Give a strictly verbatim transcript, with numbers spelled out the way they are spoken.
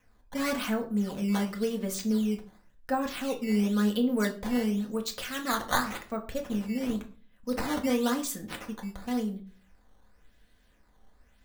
God help me in my grievous need. God help me in my inward pain, which cannot ask for pity's need, which has no license to complain.